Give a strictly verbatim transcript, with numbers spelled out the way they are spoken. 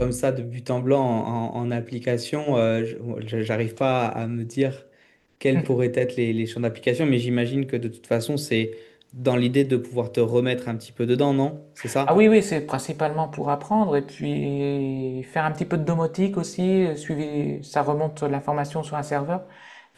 comme ça de but en blanc en, en- en application, euh, je- j'arrive pas à me dire quels Mm. pourraient être les, les champs d'application, mais j'imagine que de toute façon, c'est dans l'idée de pouvoir te remettre un petit peu dedans, non? C'est Ah ça? oui, oui, c'est principalement pour apprendre et puis faire un petit peu de domotique aussi, suivi, ça remonte l'information sur un serveur.